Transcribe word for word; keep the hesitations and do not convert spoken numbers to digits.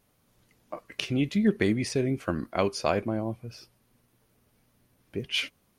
Can you do your babysitting from outside my office? Bitch.